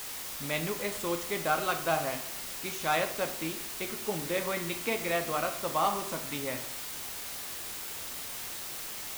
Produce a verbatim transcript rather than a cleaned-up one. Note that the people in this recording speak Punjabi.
ਮੈਨੂੰ ਇਹ ਸੋਚ ਕੇ ਡਰ ਲੱਗਦਾ ਹੈ ਕਿ ਸ਼ਾਇਦ ਧਰਤੀ ਇੱਕ ਘੁੰਮਦੇ ਹੋਏ ਨਿੱਕੇ ਗ੍ਰਹਿ ਦੁਆਰਾ ਤਬਾਹ ਹੋ ਸਕਦੀ ਹੈ।